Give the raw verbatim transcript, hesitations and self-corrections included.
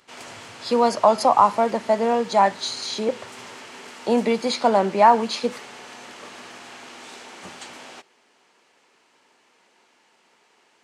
He was also offered a federal judgeship in British Columbia, which he